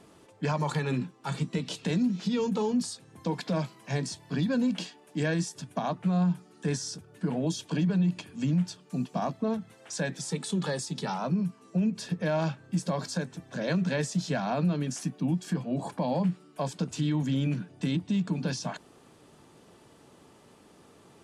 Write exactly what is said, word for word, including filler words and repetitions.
Wir haben auch einen Architekten hier unter uns, Doktor Heinz Priebernick. Er ist Partner des Büros Priebernick, Wind und Partner seit sechsunddreißig Jahren und er ist auch seit dreiunddreißig Jahren am Institut für Hochbau auf der T U Wien tätig und als Sach